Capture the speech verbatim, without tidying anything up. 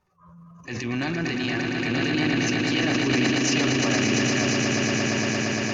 El tribunal mantenía que no tenía ni siquiera jurisdicción para el mercado.